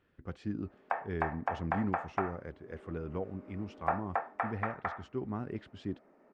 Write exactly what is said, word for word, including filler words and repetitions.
i partiet, øh, og som lige nu forsøger at, at få lavet loven endnu strammere. De vil have, at der skal stå meget eksplicit,